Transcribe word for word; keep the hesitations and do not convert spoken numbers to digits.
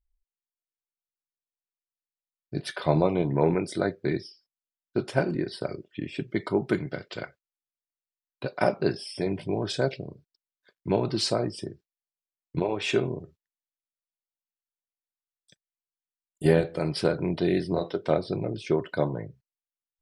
It's common in moments like this to tell yourself you should be coping better. The others seemed more settled, more decisive, more sure. Yet uncertainty is not a personal shortcoming.